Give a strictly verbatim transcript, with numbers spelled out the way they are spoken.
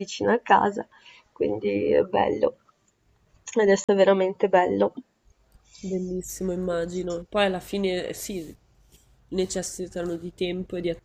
vicino a casa, quindi è bello. Adesso è veramente bello. Bellissimo, immagino. Poi alla fine sì, necessitano di tempo e di attenzione.